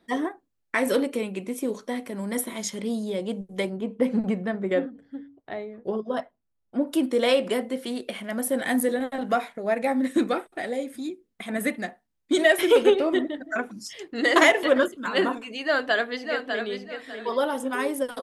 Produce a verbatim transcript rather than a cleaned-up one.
جدها، عايزه اقول لك كانت جدتي واختها كانوا ناس عشريه جدا جدا جدا بجد. ايوه. والله ممكن تلاقي بجد في، احنا مثلا انزل انا البحر وارجع من البحر الاقي فيه احنا زيتنا في ناس انتوا جبتوهم من ما تعرفيش. ناس عارفه ناس من على ناس البحر. جديدة ما تعرفيش جت منين. والله العظيم عايزه